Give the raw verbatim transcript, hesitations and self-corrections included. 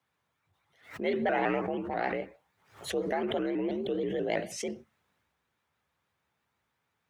Nel brano compare soltanto nel momento del reverse.